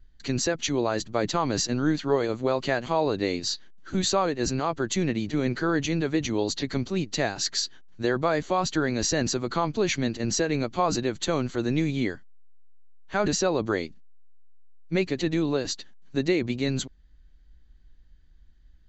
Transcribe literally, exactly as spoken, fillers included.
conceptualized by Thomas and Ruth Roy of Wellcat Holidays, who saw it as an opportunity to encourage individuals to complete tasks, thereby fostering a sense of accomplishment and setting a positive tone for the new year. How to celebrate. Make a to-do list. The day begins